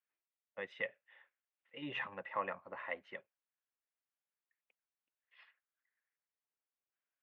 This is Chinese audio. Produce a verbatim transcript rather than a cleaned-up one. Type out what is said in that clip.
而且非常的漂亮，它的海景。